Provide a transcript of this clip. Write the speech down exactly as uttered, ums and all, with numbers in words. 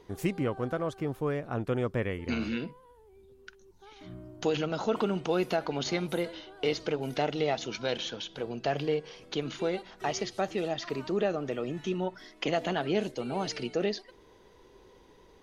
En principio, cuéntanos quién fue Antonio Pereira. Uh-huh. Pues lo mejor con un poeta, como siempre, es preguntarle a sus versos, preguntarle quién fue, a ese espacio de la escritura donde lo íntimo queda tan abierto, ¿no? A escritores